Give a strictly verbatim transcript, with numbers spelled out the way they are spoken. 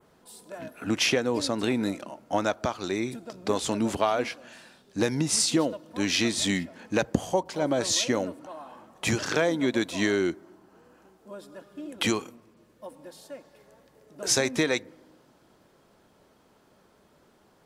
Luciano Sandrini en a parlé dans son ouvrage « La mission de Jésus, la proclamation du règne de Dieu, du, ça a été la